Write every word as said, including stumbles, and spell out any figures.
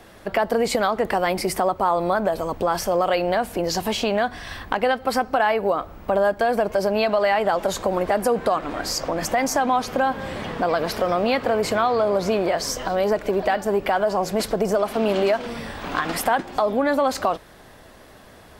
El mercat tradicional que cada any s'instal·la a Palma, des de la plaça de la Reina fins a la Feixina, ha quedat passat per aigua, per dates d'artesania balear i d'altres comunitats autònomes. Una extensa mostra de la gastronomia tradicional de les illes, a més d'activitats dedicades als més petits de la família, han estat algunes de les coses.